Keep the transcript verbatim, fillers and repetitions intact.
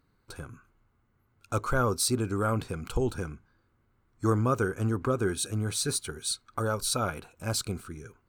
him. A crowd seated around him told him, "Your mother and your brothers and your sisters are outside asking for you."